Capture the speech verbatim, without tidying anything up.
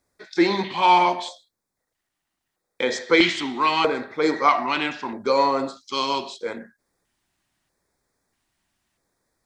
theme parks, and space to run and play without running from guns, thugs, and